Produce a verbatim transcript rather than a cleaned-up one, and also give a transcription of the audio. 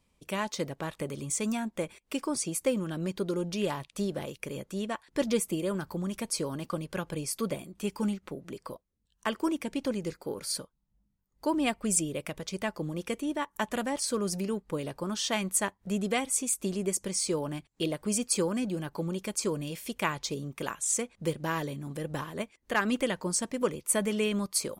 efficace da parte dell'insegnante, che consiste in una metodologia attiva e creativa per gestire una comunicazione con i propri studenti e con il pubblico. Alcuni capitoli del corso. Come acquisire capacità comunicativa attraverso lo sviluppo e la conoscenza di diversi stili d'espressione e l'acquisizione di una comunicazione efficace in classe, verbale e non verbale, tramite la consapevolezza delle emozioni.